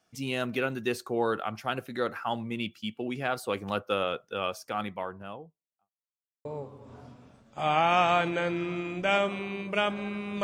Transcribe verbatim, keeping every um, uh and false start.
D M, get on the Discord. I'm trying to figure out how many people we have so I can let the, the Scotty Bar know. Anandam Brahma.